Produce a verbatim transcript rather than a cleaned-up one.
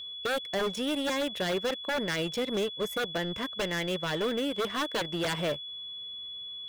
एक अल्जीरियाई ड्राइवर को नाइजर में उसे बंधक बनाने वालों ने रिहा कर दिया है।